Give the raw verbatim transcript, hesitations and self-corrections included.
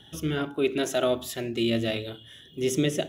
उसमें आपको इतना सारा ऑप्शन दिया जाएगा, जिसमें से